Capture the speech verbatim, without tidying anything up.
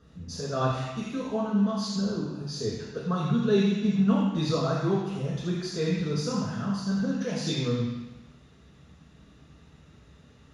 said I. If your honour must know, I said, but my good lady did not desire your care to extend to the summer house and her dressing room.